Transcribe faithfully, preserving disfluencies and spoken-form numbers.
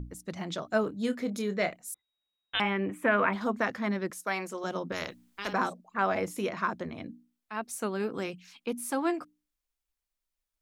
this potential, oh, you could do this. And so I hope that kind of explains a little bit about how I see it happening. Absolutely. It's so incredible.